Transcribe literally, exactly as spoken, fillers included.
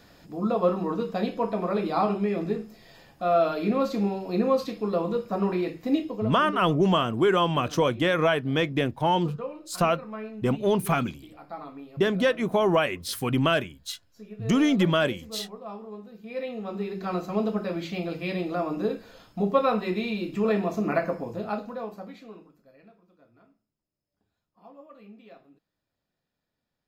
உள்ள வரும்பொழுது தனிப்பட்ட முறையில் யாருமே வந்து Man and woman we don't mature get right make them come start their own family. Them get equal rights for the marriage. During the marriage. Hearing வந்து இதுக்கான சம்பந்தப்பட்ட விஷயங்கள் ஹியரிங்லாம் வந்து முப்பதாம் தேதி ஜூலை மாசம் நடக்க போகுது. அதுக்கு கூட ஒரு சபிஷன் ஒன்று கொடுத்திருக்காரு. என்ன கொடுத்திருக்காருன்னா ஆல் ஓவர் இந்தியா வந்து